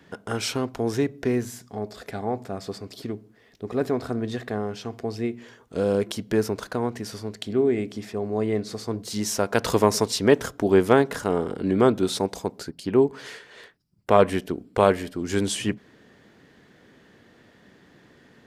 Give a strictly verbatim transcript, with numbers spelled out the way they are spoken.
Un chimpanzé pèse entre quarante à soixante kilos. Donc là, tu es en train de me dire qu'un chimpanzé euh, qui pèse entre quarante et soixante kilos et qui fait en moyenne soixante-dix à quatre-vingts centimètres pourrait vaincre un, un humain de cent trente kilos. Pas du tout, pas du tout. Je ne suis